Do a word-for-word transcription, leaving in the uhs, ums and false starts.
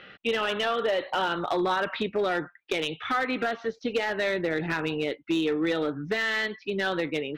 you know, I know that um, a lot of people are getting party buses together. They're having it be a real event. You know, they're getting